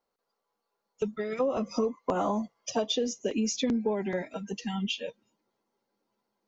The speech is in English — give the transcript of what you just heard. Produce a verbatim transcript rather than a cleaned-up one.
The borough of Hopewell touches the eastern border of the township.